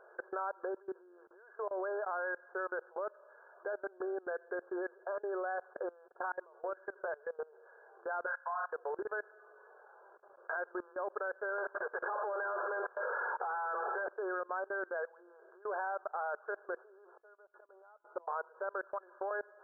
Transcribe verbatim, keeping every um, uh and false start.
It's not maybe the usual way our service looks. Doesn't mean that this is any less a time of worship as a gathered body of believers. As we open our service, just a couple announcements. Um, just a reminder that we do have a Christmas Eve service coming up, so on December twenty-fourth.